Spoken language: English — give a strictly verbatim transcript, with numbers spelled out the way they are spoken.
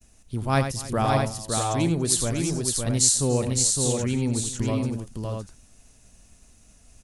He wiped his brow, streaming with sweat, and his sword, and his sword streaming with blood.